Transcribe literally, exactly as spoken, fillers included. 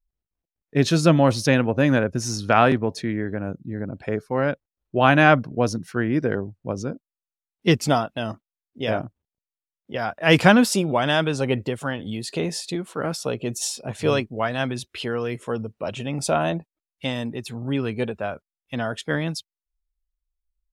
it's just a more sustainable thing that if this is valuable to you, you're gonna you're gonna pay for it. YNAB wasn't free either, was it? It's not. No. Yeah. Yeah. yeah. I kind of see YNAB as like a different use case too for us. Like it's, I feel mm-hmm. like YNAB is purely for the budgeting side, and it's really good at that in our experience.